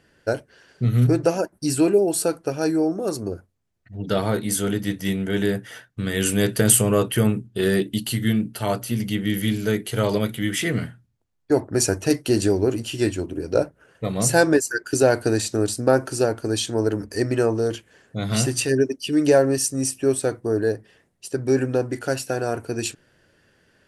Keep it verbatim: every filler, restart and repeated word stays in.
Hı hı. Böyle daha izole olsak daha iyi olmaz mı? Daha izole dediğin böyle mezuniyetten sonra atıyorum e, iki gün tatil gibi villa kiralamak gibi bir şey mi? Yok, mesela tek gece olur, iki gece olur ya da. Tamam. Sen mesela kız arkadaşını alırsın, ben kız arkadaşımı alırım, Emin alır. İşte Aha. çevrede kimin gelmesini istiyorsak böyle işte bölümden birkaç tane arkadaşım.